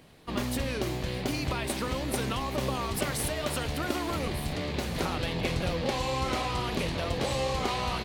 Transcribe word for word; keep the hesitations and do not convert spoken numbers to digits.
He buys drones and all the bombs. Our sales are through the roof. Come and get the war on, get the war on.